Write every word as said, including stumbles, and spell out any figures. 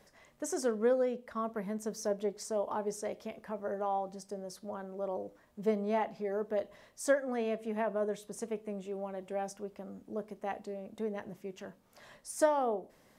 This is a really comprehensive subject, so obviously I can't cover it all just in this one little vignette here, but certainly if you have other specific things you want addressed, we can look at that, doing, doing that in the future. So